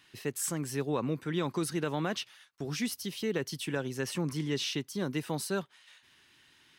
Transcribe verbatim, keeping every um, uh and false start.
Défaite cinq zéro à Montpellier en causerie d'avant-match pour justifier la titularisation d'Ilyes Chetty, un défenseur